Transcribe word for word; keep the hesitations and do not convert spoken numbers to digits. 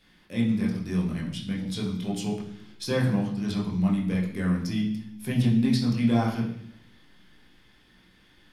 eenendertig deelnemers. Daar ben ik ontzettend trots op. Sterker nog, er is ook een money back guarantee. Vind je niks na drie dagen?